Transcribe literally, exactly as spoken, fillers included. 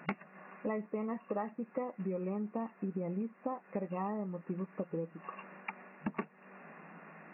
La escena es trágica, violenta, idealista, cargada de motivos patrióticos.